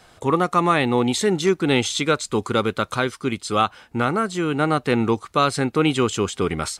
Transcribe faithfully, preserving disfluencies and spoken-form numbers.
コロナ禍前のにせんじゅうきゅうねんしちがつと比べた回復率は ななじゅうななてんろくパーセント に上昇しております。